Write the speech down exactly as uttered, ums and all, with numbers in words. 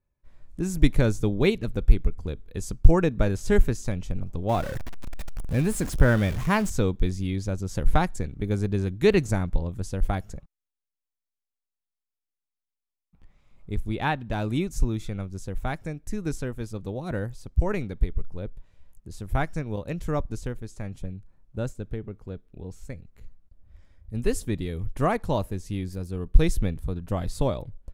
This is because the weight of the paperclip is supported by the surface tension of the water. In this experiment, hand soap is used as a surfactant because it is a good example of a surfactant. If we add a dilute solution of the surfactant to the surface of the water supporting the paperclip, the surfactant will interrupt the surface tension, thus the paperclip will sink. In this video, dry cloth is used as a replacement for the dry soil.